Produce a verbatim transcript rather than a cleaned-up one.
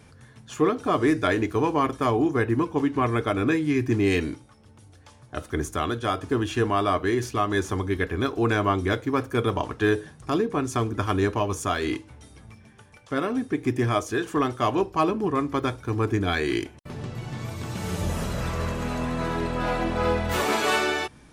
ශ්‍රී ලංකාවේ දෛනිකව වාර්තා වූ වැඩිම කොවිඩ් මරණ ගණන ඊයේ දිනෙන්. ඇෆ්ගනිස්තාන ජාතික විෂයමාලාවේ ඉස්ලාමය සමග ගැටෙන ඕනෑම අංගයක් ඉවත් කරන බවට තලිබන් සංවිධානය පවසයි. පැරලිම්පික් ඉතිහාසයේ ශ්‍රී ලංකාව පළමු රන් පදක්කම දිනයි.